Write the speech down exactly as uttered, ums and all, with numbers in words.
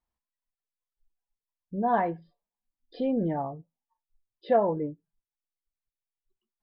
Nice. Genial. Jolly.